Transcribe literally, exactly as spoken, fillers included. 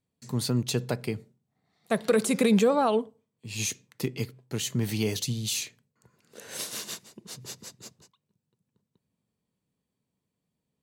jsem čet taky. Tak proč jsi cringeoval? Ježiš, ty, jak, proč mi věříš?